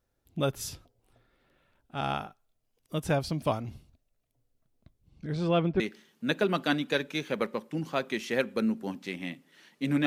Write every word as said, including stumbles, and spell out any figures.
Let's uh, let's have some fun. There's eleven thirty. नकल मकानी करके खैबर पख्तूनख्वा के शहर बन्नू पहुंचे हैं. इन्होंने